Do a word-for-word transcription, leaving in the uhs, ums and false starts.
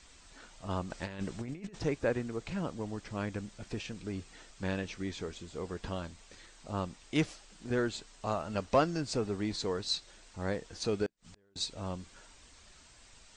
Um, and we need to take that into account when we're trying to efficiently manage resources over time. Um, if there's uh, an abundance of the resource, all right, so that there's um,